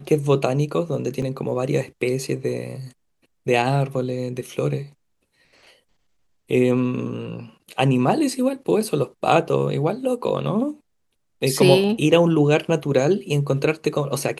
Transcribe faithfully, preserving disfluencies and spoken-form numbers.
parques botánicos donde tienen como varias especies de, de árboles, de flores. Em, Animales igual, pues eso, los patos, igual loco, ¿no? Es como Sí, ir a un lugar natural y encontrarte con, o sea,